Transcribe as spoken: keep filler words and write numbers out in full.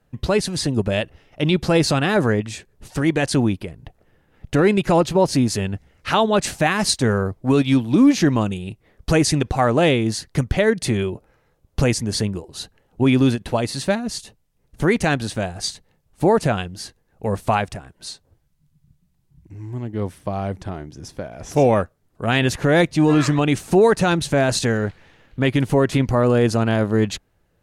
in place of a single bet, and you place, on average, three bets a weekend. During the college football season, how much faster will you lose your money placing the parlays compared to placing the singles? Will you lose it twice as fast, three times as fast, four times, or five times? I'm going to go five times as fast. Four. Ryan is correct. You will lose your money four times faster, making fourteen parlays on average.